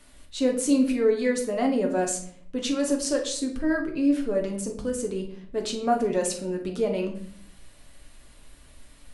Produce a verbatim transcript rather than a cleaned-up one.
She had seen fewer years than any of us, but she was of such superb Evehood and simplicity that she mothered us from the beginning.